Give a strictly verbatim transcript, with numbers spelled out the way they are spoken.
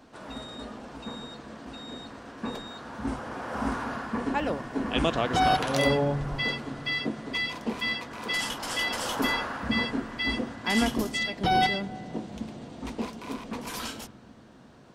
Hallo. Einmal Tageskarte. Hallo. Einmal Kurzstrecke bitte.